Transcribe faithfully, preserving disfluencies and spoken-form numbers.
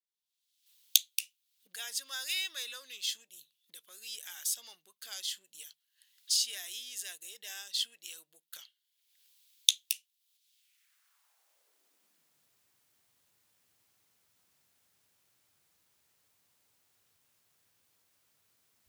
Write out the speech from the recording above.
Gajimare mai launin shuɗi da fari a saman bukka shuɗiya, ciyayi zagaye da shuɗiyar bukka.